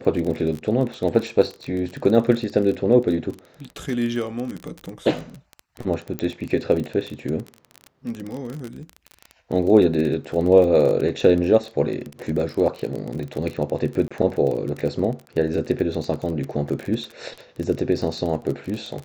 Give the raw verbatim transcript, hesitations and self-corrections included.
Après, tu comptes les autres tournois, parce qu'en fait, je sais pas si tu, si tu connais un peu le système de tournoi ou pas du tout. Très légèrement, mais pas tant que ça. Moi, je peux t'expliquer très vite fait si tu veux. Dis-moi, ouais, vas-y. En gros, il y a des tournois, euh, les Challengers, c'est pour les plus bas joueurs qui ont des tournois qui vont apporter peu de points pour euh, le classement. Il y a les A T P deux cent cinquante, du coup un peu plus. Les A T P cinq cents, un peu plus.